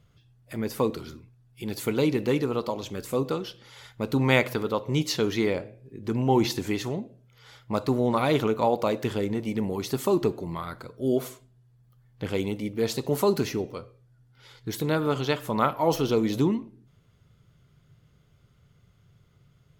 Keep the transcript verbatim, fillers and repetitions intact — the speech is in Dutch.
en met foto's doen. In het verleden deden we dat alles met foto's, maar toen merkten we dat niet zozeer de mooiste vis won, maar toen won eigenlijk altijd degene die de mooiste foto kon maken, of degene die het beste kon photoshoppen. Dus toen hebben we gezegd van, nou, als we zoiets doen,